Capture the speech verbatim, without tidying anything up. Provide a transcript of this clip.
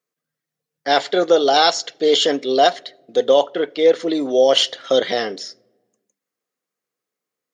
After the last patient left, the doctor carefully washed her hands.